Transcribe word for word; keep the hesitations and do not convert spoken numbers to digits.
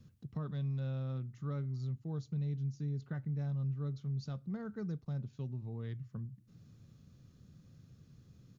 Department uh, Drugs Enforcement Agency is cracking down on drugs from South America. They plan to fill the void from